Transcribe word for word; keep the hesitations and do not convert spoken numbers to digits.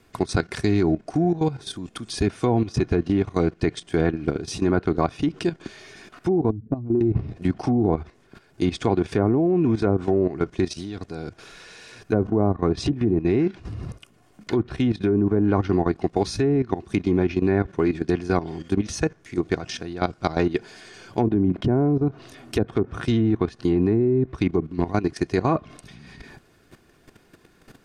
consacré au cours sous toutes ses formes, c'est-à-dire textuel, cinématographique. Pour parler du cours et histoire de faire long, nous avons le plaisir de, d'avoir Sylvie Lenné, autrice de nouvelles largement récompensées, Grand Prix de l'Imaginaire pour Les Yeux d'Elsa en deux mille sept, puis Opéra de Chaillot, pareil, en deux mille quinze, quatre prix Rossini-Aîné, prix Bob Moran, et cetera.